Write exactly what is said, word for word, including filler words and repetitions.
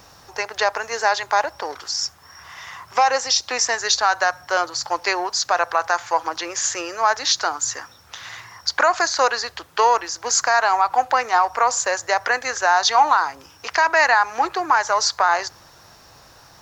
um tempo de aprendizagem para todos. Várias instituições estão adaptando os conteúdos para a plataforma de ensino à distância. Os professores e tutores buscarão acompanhar o processo de aprendizagem online e caberá muito mais aos pais